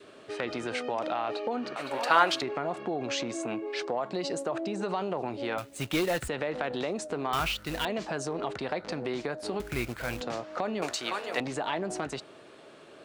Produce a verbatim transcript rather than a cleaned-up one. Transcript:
Gefällt diese Sportart. Und in Bhutan steht man auf Bogenschießen. Sportlich ist auch diese Wanderung hier. Sie gilt als der weltweit längste Marsch, den eine Person auf direktem Wege zurücklegen könnte. Konjunktiv, denn diese einundzwanzig